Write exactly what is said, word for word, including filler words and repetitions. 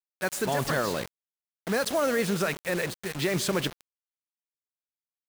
That's the voluntarily. Difference. I mean, that's one of the reasons, like, and it's, James, so much